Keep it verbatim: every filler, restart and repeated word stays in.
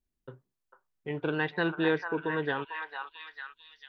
international players को तो मैं जानता